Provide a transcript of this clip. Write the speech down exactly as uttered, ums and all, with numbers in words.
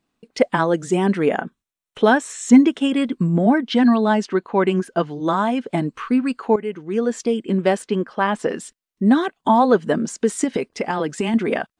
to Alexandria, plus syndicated more generalized recordings of live and pre-recorded real estate investing classes, not all of them specific to Alexandria,